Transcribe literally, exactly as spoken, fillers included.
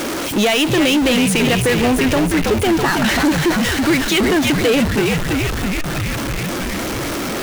E aí também vem sempre a pergunta, então por que tentar? Por que tanto tempo?